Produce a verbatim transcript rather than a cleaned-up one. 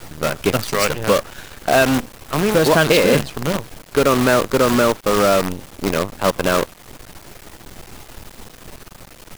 uh, gifts That's right, and stuff. Yeah. But um, I mean, first hand experience for Mel. Good on Mel. Good on Mel for um, you know, helping out.